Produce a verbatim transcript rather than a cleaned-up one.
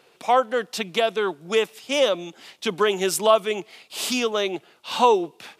partner together with him to bring his loving, healing hope